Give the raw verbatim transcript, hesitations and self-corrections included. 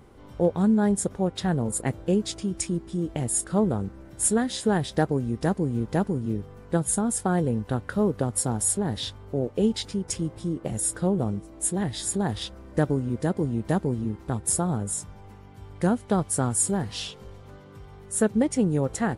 or online support channels at h t t p s colon slash slash w w w dot sasfiling dot co dot s a s slash or h t t p s colon slash slash w w w dot sas dot gov dot s a s slash. Submitting your T A